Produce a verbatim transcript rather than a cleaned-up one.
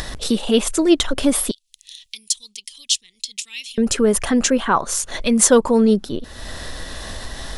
He hastily took his seat and told the coachman to drive him to his country house in Sokolniki.